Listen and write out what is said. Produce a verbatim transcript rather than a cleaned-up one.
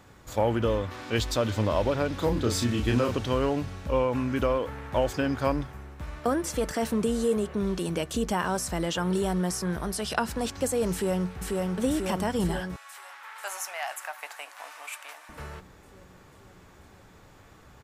Frau wieder rechtzeitig von der Arbeit heimkommt, dass sie die Kinderbetreuung ähm, wieder aufnehmen kann. Und wir treffen diejenigen, die in der Kita Ausfälle jonglieren müssen und sich oft nicht gesehen fühlen, fühlen wie fühlen, Katharina. Fühlen. Das ist mehr als Kaffee trinken und nur spielen.